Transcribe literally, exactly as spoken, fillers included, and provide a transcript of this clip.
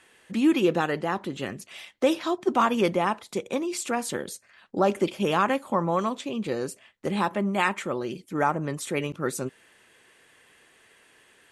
Beauty about adaptogens, they help the body adapt to any stressors, like the chaotic hormonal changes that happen naturally throughout a menstruating person.